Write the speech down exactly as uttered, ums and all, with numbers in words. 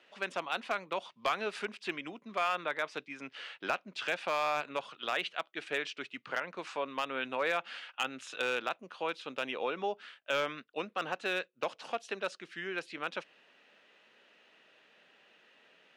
Auch wenn es am Anfang doch bange fünfzehn Minuten waren, da gab es halt diesen Lattentreffer, noch leicht abgefälscht durch die Pranke von Manuel Neuer ans äh, Lattenkreuz von Dani Olmo. Ähm, und man hatte doch trotzdem das Gefühl, dass die Mannschaft